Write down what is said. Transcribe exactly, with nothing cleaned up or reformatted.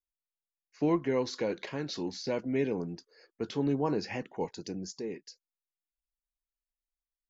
Four Girl Scout councils serve Maryland, but only one is headquartered in the state.